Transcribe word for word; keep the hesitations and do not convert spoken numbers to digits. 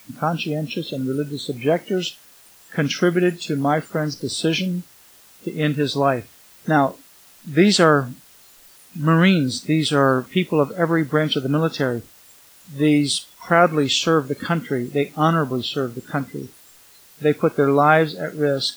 conscientious and religious objectors contributed to my friend's decision to end his life. Now, these are Marines. These are people of every branch of the military. These proudly serve the country. They honorably serve the country. They put their lives at risk